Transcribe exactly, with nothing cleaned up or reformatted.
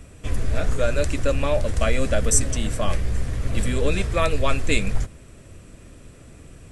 Ha? Kerana kita mau a biodiversity farm. If you only plant one thing,